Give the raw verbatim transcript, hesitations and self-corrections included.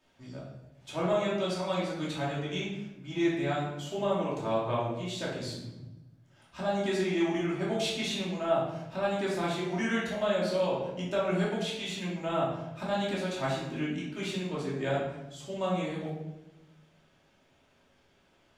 절망이었던 상황에서 그 자녀들이 미래에 대한 소망으로 다가오기 시작했습니다. 하나님께서 이제 우리를 회복시키시는구나, 하나님께서 다시 우리를 통하여서 이 땅을 회복시키시는구나, 하나님께서 자신들을 이끄시는 것에 대한 소망의 회복,